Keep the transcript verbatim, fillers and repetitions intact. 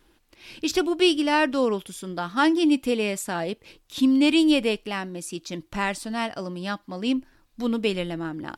İşte bu bilgiler doğrultusunda hangi niteliğe sahip, kimlerin yedeklenmesi için personel alımı yapmalıyım, bunu belirlemem lazım.